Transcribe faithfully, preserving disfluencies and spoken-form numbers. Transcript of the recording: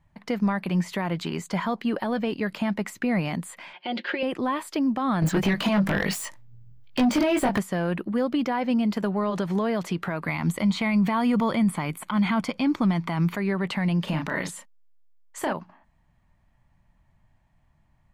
Active marketing strategies to help you elevate your camp experience and create lasting bonds with your campers. In today's episode, we'll be diving into the world of loyalty programs and sharing valuable insights on how to implement them for your returning campers. So,